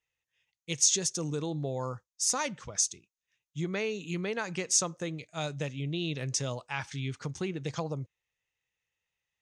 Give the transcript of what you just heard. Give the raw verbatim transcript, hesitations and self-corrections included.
It's just a little more side questy. You may you may not get something uh, that you need until after you've completed. They call them